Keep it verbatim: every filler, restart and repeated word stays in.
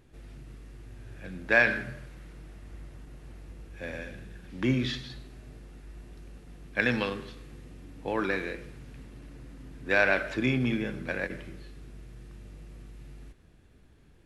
And then uh, beasts, animals, four-legged. There are three million varieties.